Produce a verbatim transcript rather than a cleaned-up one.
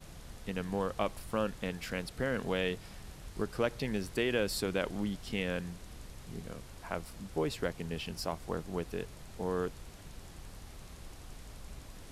in a more upfront and transparent way, we're collecting this data so that we can, you know, have voice recognition software with it, or